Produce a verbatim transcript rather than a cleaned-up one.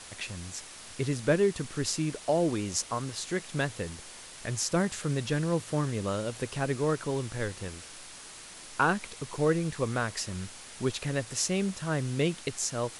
actions, it is better to proceed always on the strict method and start from the general formula of the categorical imperative. Act according to a maxim which can at the same time make itself